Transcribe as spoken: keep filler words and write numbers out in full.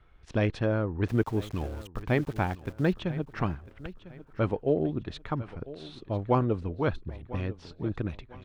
later rhythmical snores proclaimed the fact that nature had triumphed over all the discomforts of one of the worst-made beds in Connecticut.